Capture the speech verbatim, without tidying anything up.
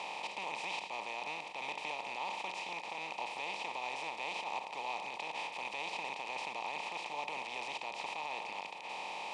und sichtbar werden, damit wir nachvollziehen können, auf welche Weise welcher Abgeordnete von welchen Interessen beeinflusst wurde und wie er sich dazu verhalten hat.